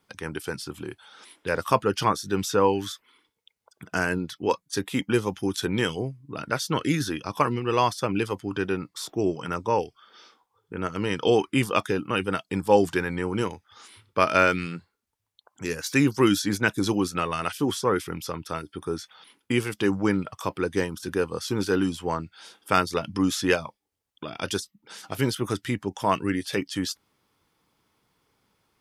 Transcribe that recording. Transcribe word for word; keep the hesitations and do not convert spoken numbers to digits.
game defensively. They had a couple of chances themselves, and what to keep Liverpool to nil, like that's not easy. I can't remember the last time Liverpool didn't score in a goal. You know what I mean? Or even okay, not even involved in a nil-nil. But um, yeah, Steve Bruce, his neck is always in the line. I feel sorry for him sometimes because even if they win a couple of games together, as soon as they lose one, fans like Brucey out. Like I just, I think it's because people can't really take two.